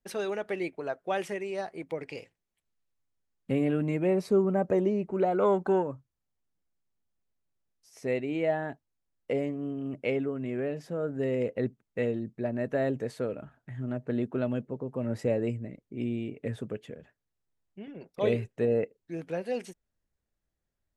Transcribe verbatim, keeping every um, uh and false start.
Eso de una película, ¿cuál sería y por qué? En el universo de una película, loco, sería en el universo de El, El Planeta del Tesoro. Es una película muy poco conocida de Disney y es súper chévere. Mm, oye, Este, el planeta del